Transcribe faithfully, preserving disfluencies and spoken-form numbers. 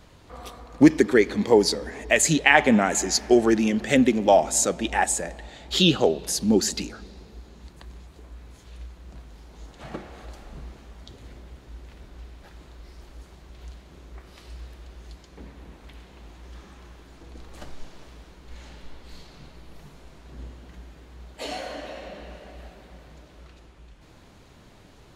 with the great composer as he agonizes over the impending loss of the asset he holds most dear.